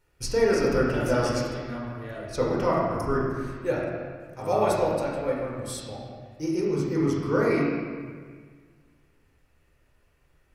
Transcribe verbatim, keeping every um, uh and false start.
The state is a thirteen thousand. Yeah. So we're talking recruiting. Yeah. I've always thought Texas weight room was small. It, it was it was great